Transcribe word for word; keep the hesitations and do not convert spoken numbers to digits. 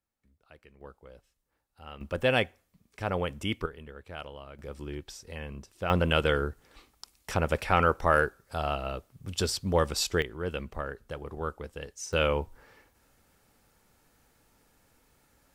I can work with. Um, but then I kind of went deeper into her catalog of loops and found another kind of a counterpart, uh, just more of a straight rhythm part that would work with it. So